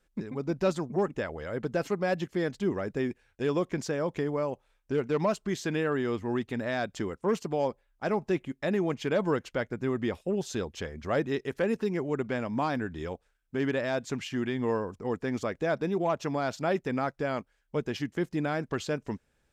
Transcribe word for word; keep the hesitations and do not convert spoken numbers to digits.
Well, it doesn't work that way, right? But that's what Magic fans do, right? They they look and say, okay, well, there there must be scenarios where we can add to it. First of all, I don't think you, anyone should ever expect that there would be a wholesale change, right? If anything, it would have been a minor deal, maybe to add some shooting or or things like that. Then you watch them last night; they knocked down what they shoot fifty-nine percent from